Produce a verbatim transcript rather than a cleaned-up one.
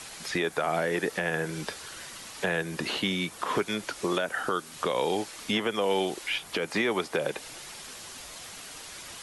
Zia died, and and he couldn't let her go, even though Jadzia was dead.